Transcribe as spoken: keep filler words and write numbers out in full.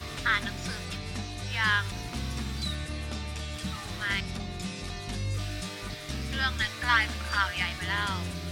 อ่านหนังสืออย่างไม่เรื่องนั้นกลายเป็นข่าวใหญ่ไปแล้ว